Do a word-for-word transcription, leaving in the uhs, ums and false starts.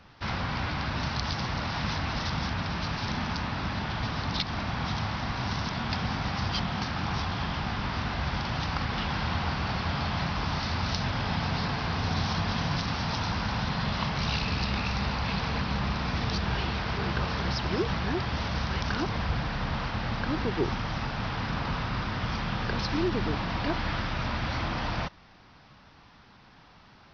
Go, boo-boo. Go swim, boo-boo. Go.